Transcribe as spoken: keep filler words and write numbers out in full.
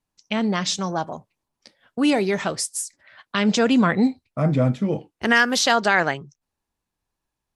and national level. We are your hosts. I'm Jody Martin. I'm John Toole. And I'm Michelle Darling.